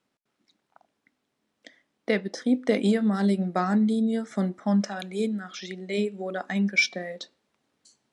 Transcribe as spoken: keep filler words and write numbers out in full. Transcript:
Der Betrieb der ehemaligen Bahnlinie von Pontarlier nach Gilley wurde eingestellt.